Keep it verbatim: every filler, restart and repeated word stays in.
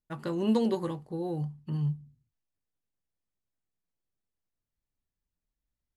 약간 운동도 그렇고, 음.